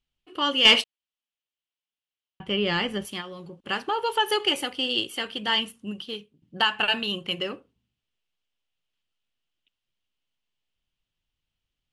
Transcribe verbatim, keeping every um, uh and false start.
Poliéster materiais assim a longo prazo, mas eu vou fazer o quê? Se é o que, se é o que dá, em- que dá para mim, entendeu?